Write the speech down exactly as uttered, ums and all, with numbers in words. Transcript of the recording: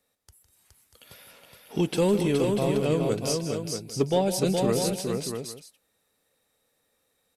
Who told you about omens? The boy's interest.